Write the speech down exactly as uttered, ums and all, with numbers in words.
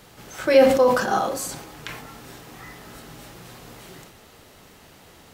Three or four curls.